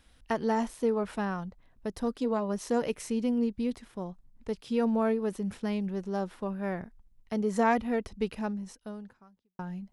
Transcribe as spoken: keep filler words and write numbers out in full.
At last they were found, but Tokiwa was so exceedingly beautiful that Kiyomori was inflamed with love for her, and desired her to become his own concubine.